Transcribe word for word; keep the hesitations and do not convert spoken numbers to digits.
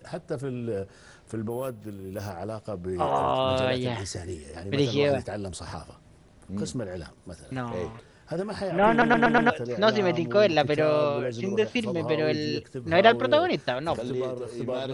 حتى في في المواد اللي لها علاقه بالمجالات الانسانيه، يعني مثلا يتعلم صحافه قسم الاعلام مثلا. No. هذا ما حيعطي. No, no, no, no, no, no, no se me dijo ella, pero sin decirme, pero él no era el protagonista, ¿o no?